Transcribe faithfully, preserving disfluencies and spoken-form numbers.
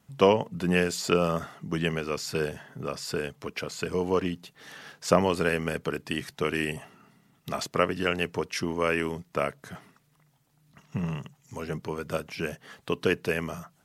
To dnes budeme zase, zase po čase hovoriť. Samozrejme pre tých, ktorí nás pravidelne počúvajú, tak hm, môžem povedať, že toto je téma